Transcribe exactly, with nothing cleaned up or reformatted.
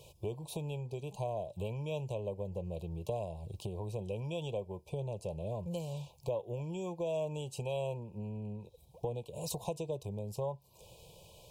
외국 손님들이 다 냉면 달라고 한단 말입니다. 이렇게 거기서 냉면이라고 표현하잖아요. 네. 그러니까 옥류관이 지난 음, 번에 계속 화제가 되면서